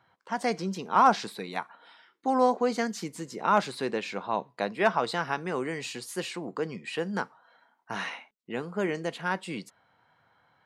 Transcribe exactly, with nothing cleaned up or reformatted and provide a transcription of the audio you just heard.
他才仅仅二十岁呀。波罗回想起自己二十岁的时候，感觉好像还没有认识四十五个女生呢。唉，人和人的差距